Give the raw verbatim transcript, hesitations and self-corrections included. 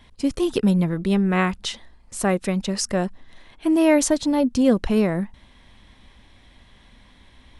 "To think it may never be a match," sighed Francesca, "and they are such an ideal pair."